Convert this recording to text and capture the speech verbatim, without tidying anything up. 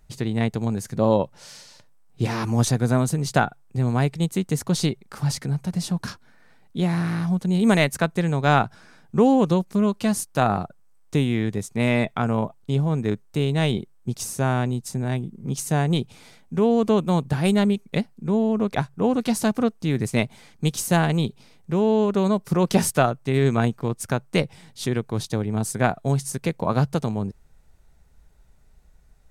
一人いないと思うんですけど、いやー申し訳ございませんでした。でもマイクについて少し詳しくなったでしょうか。いやー本当に今ね使ってるのがロードプロキャスターっていうですね、あの日本で売っていないミキサーにつなぎミキサーにロードのダイナミックえロードあロードキャスタープロっていうですねミキサーにロードのプロキャスターっていうマイクを使って収録をしておりますが、音質結構上がったと思うんです。